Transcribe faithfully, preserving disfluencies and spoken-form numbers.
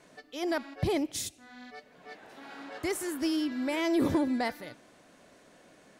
In a pinch, this is the manual method.